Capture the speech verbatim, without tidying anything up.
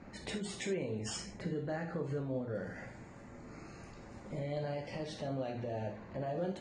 two strings to the back of the motor, and I attached them like that, and I went